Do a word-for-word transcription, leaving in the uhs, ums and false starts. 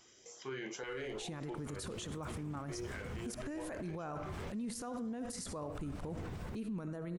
she added with a touch of laughing malice. He's perfectly well, and you seldom notice well people, even when they're in